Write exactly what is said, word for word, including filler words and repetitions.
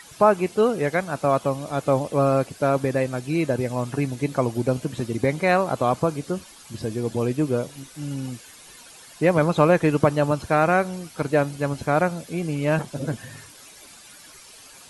apa gitu ya kan, atau atau atau uh, kita bedain lagi dari yang laundry, mungkin kalau gudang tuh bisa jadi bengkel atau apa gitu, bisa juga, boleh juga. Hmm. Ya memang soalnya kehidupan zaman sekarang, kerjaan zaman sekarang ini ya